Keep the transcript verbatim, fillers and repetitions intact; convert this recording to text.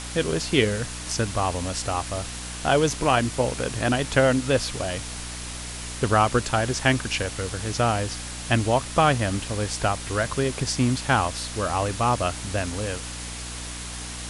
"It was here," said Baba Mustapha. "I was blindfolded, and I turned this way." The robber tied his handkerchief over his eyes, and walked by him till they stopped directly at Cassim's house, where Ali Baba then lived.